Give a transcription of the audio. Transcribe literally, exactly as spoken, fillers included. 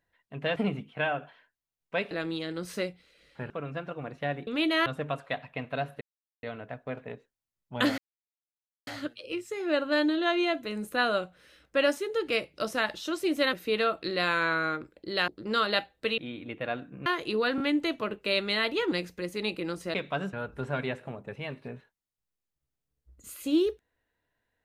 Entonces ni siquiera puede La mía, no sé. ser por un centro comercial y Mira, no sepas que- a qué entraste o no te acuerdes. Bueno, eso es verdad, no lo había pensado. Pero siento que, o sea, yo sinceramente prefiero la, la, no, la primera y literal, no igualmente porque me daría una expresión y que no sea. que pases, pero tú sabrías cómo te sientes. Sí,